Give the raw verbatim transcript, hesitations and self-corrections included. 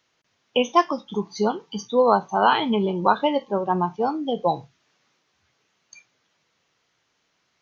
Esta construcción estuvo basada en el lenguaje de programación de Bond.